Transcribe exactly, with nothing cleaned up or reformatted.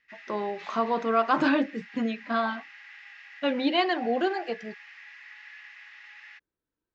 또 과거 돌아가도 할 수 있으니까. 미래는 모르는 게 더